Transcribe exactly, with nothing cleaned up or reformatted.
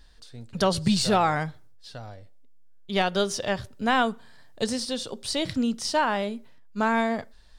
Dat, vind ik dat is bizar. Saai. saai. Ja, dat is echt... Nou, het is dus op zich niet saai, maar